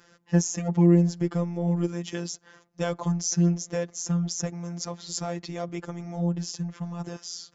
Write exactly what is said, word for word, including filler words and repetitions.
As Singaporeans become more religious, there are concerns that some segments of society are becoming more distant from others.